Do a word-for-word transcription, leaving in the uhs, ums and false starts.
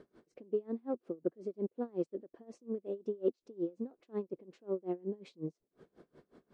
can be unhelpful because it implies that the person with A D H D is not trying to control their emotions.